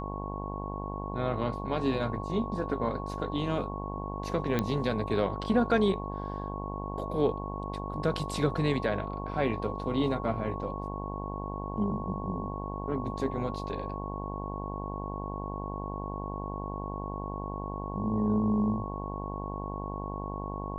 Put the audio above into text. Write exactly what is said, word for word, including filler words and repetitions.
だからマジでなんか神社とか近家の近くにの神社なんだけど、明らかにここだけ違くねみたいな、入ると、鳥居の中に入ると、うんうんうん。これぶっちゃけ思ってて、うーん。